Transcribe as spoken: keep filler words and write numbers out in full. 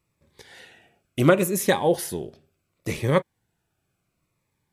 Ich meine, das ist ja auch so. Der Jörg